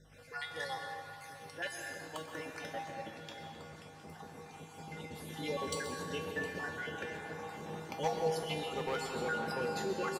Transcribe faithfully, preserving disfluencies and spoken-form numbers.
Yeah, that's one thing that feel different. Almost universal. So two doors.